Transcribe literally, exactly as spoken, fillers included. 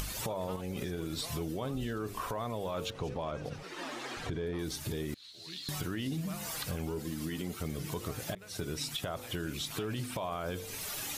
Following is the one-year chronological Bible. Today is day three, and we'll be reading from the book of Exodus, chapters thirty-five